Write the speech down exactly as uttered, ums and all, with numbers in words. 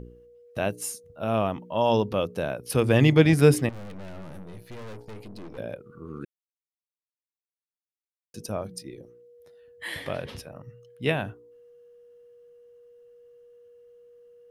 That's oh, I'm all about that. So if anybody's listening right now and they feel like they can do that, r- to talk to you. But um, yeah,